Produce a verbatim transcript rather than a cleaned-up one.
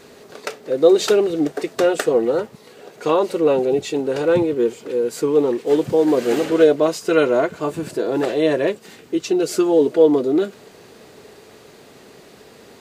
E, dalışlarımız bittikten sonra counterlangın içinde herhangi bir e, sıvının olup olmadığını buraya bastırarak, hafif de öne eğerek içinde sıvı olup olmadığını